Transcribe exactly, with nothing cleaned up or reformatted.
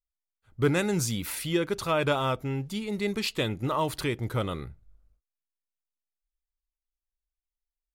Benennen Sie vier Getreidearten, die in den Beständen auftreten können.